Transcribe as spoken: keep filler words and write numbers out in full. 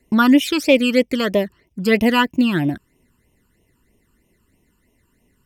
മനുഷ്യ ശരീരത്തിലത് ജഠരാഗ്നിയാണ്.